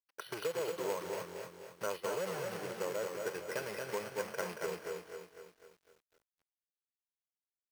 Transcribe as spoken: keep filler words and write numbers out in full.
Skrzyżował dłonie na żołędnych wzorach wyryskanych słońcem kamizelce.